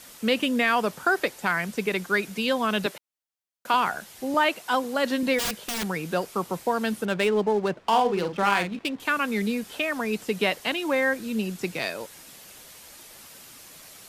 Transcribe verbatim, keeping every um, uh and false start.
making now the perfect time to get a great deal on a dependable car. Like a legendary Camry built for performance and available with all-wheel drive, you can count on your new Camry to get anywhere you need to go.